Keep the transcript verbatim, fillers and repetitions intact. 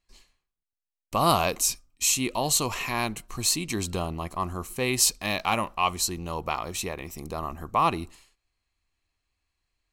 But she also had procedures done, like on her face. I don't obviously know about if she had anything done on her body.